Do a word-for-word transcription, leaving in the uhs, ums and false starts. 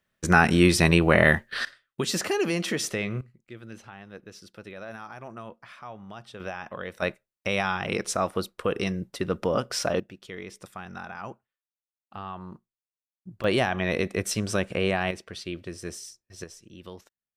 is not used anywhere, which is kind of interesting given the time that this is put together. Now, I don't know how much of that, or if like A I itself was put into the books. I would be curious to find that out. Um, but yeah, I mean, it, it seems like A I is perceived as this as this evil thing.